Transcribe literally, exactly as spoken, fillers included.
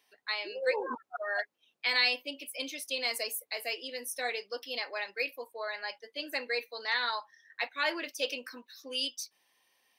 I am grateful for. And I think it's interesting as I, as I even started looking at what I'm grateful for and like the things I'm grateful now, I probably would have taken complete